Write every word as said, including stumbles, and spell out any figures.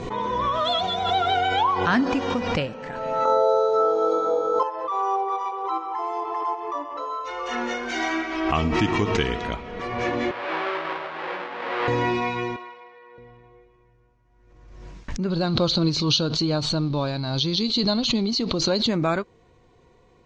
Anticoteca. Anticoteca. Dobar dan, poštovani slušalci, ja sam Bojana Žižić i današnju emisiju posvećujem baroku